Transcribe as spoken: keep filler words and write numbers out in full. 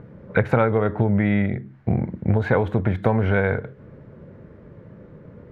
extraligové kluby musia ustúpiť v tom, že